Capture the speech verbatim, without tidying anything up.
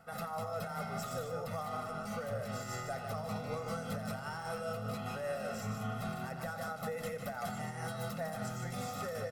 How I was so hard pressed. I called the woman that I love best. I got my baby about half past three.